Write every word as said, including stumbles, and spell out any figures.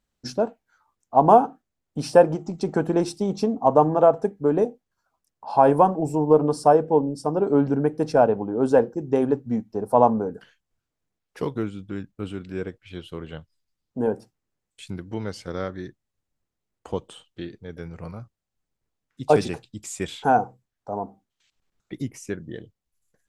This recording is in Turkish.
Ama işler gittikçe kötüleştiği için adamlar artık böyle hayvan uzuvlarına sahip olan insanları öldürmekte çare buluyor. Özellikle devlet büyükleri falan böyle. Çok özür, özür dileyerek bir şey soracağım. Evet. Şimdi bu mesela bir pot, bir ne denir ona? Açık. İçecek, iksir. Ha, tamam. Bir iksir diyelim.